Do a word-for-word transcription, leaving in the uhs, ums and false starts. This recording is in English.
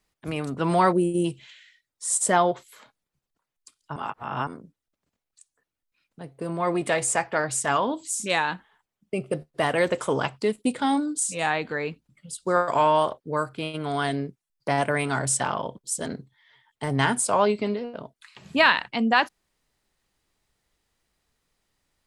I mean, the more we self, um, like the more we dissect ourselves. Yeah. I think the better the collective becomes. Yeah, I agree. Because we're all working on bettering ourselves, and, and that's all you can do. Yeah. And that's